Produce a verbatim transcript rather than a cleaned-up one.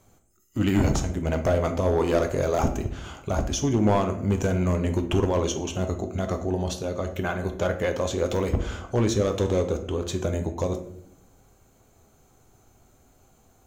yli yhdeksänkymmenen päivän tauon jälkeen lähti, lähti sujumaan, miten noin niin kuin turvallisuusnäkökulmasta ja kaikki nämä niin kuin tärkeät asiat oli, oli siellä toteutettu, että sitä niin kuin